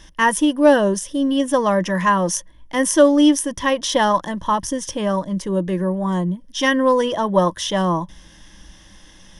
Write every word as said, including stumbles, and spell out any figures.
As he grows, he needs a larger house, and so leaves the tight shell and pops his tail into a bigger one, generally a whelk shell.